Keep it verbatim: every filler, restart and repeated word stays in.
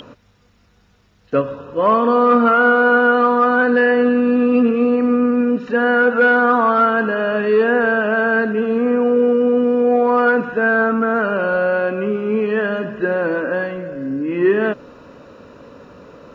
سخرها عليهم سبع ليال وثمانية أيام